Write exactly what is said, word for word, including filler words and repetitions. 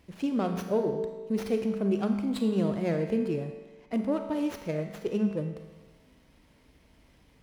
A few months old, he was taken from the uncongenial air of India and brought by his parents to England.